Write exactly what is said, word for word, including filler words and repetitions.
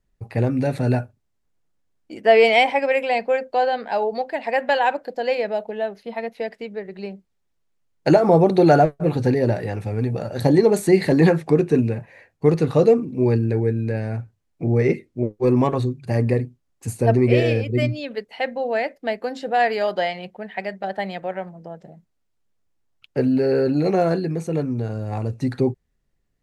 والكلام ده فلا. طب يعني اي حاجه برجل، يعني كره قدم او ممكن حاجات بقى الالعاب القتاليه بقى كلها، في حاجات فيها كتير بالرجلين. لا، ما برضو الالعاب القتاليه لا يعني، فاهماني بقى، خلينا بس ايه، خلينا في كره ال... كره القدم وال وال وايه والماراثون بتاع الجري، طب تستخدمي ايه جا- ايه رجل. تاني بتحبه هوايات ما يكونش بقى رياضه، يعني يكون حاجات بقى تانية بره الموضوع ده يعني. ال- اللي انا اقلب مثلا على التيك توك،